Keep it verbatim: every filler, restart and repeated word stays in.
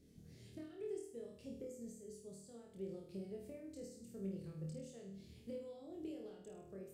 Now, under this bill, kit businesses will still have to be located a fair distance from any competition. They will only be allowed to operate